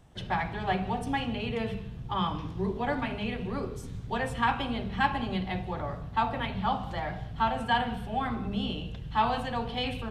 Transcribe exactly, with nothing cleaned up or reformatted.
factor, like what's my native um, root, what are my native roots? What is happening in, happening in Ecuador? How can I help there? How does that inform me? How is it okay for